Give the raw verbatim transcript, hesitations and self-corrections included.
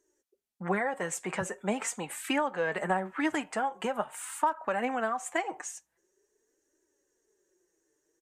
wear this because it makes me feel good, and I really don't give a fuck what anyone else thinks.